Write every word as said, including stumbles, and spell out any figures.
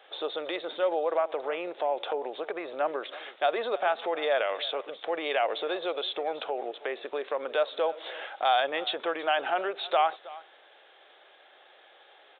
So some decent snow, but what about the rainfall totals? Look at these numbers. Now, these are the past forty-eight hours. So forty-eight hours. So these are the storm totals, basically, from Modesto. Uh, an inch and thirty-nine hundredths. Stock